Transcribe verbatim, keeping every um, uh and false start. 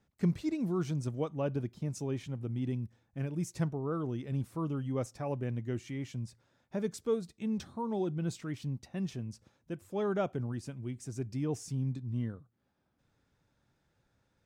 Competing versions of what led to the cancellation of the meeting and at least temporarily any further U S Taliban negotiations have exposed internal administration tensions that flared up in recent weeks as a deal seemed near.